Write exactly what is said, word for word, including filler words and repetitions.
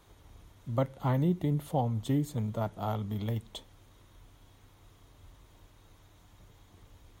But I need to inform Jason that I'll be late.